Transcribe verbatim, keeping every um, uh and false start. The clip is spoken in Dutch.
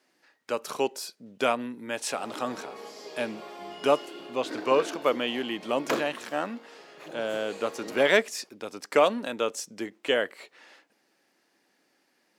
dat God dan met ze aan de gang gaat. En dat was de boodschap waarmee jullie het land in zijn gegaan. Uh, dat het werkt, dat het kan en dat de kerk